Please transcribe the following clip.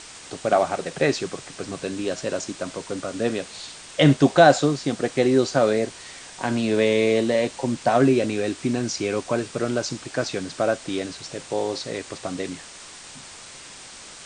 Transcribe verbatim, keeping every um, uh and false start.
fuera a bajar de precio, porque pues no tendría a ser así tampoco en pandemia. En tu caso, siempre he querido saber a nivel eh, contable y a nivel financiero cuáles fueron las implicaciones para ti en esos tiempos eh, post pandemia.